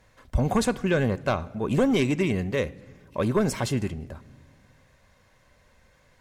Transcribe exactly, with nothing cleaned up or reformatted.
벙커샷 훈련을 했다. 뭐 이런 얘기들이 있는데 어, 이건 사실들입니다.